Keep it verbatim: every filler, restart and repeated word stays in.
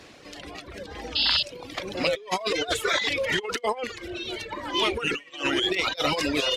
You gonna do a Honda with? What, what you doing with it? Got a Honda with it.